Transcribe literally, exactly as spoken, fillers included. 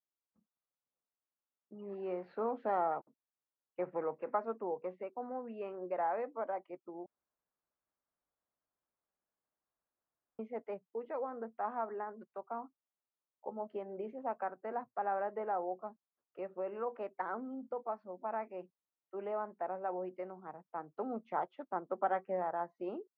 Y eso, o sea, que fue lo que pasó, tuvo que ser como bien grave para que tú ni se te escucha cuando estás hablando, toca como quien dice sacarte las palabras de la boca, que fue lo que tanto pasó para que tú levantaras la voz y te enojaras tanto, muchacho, tanto para quedar así.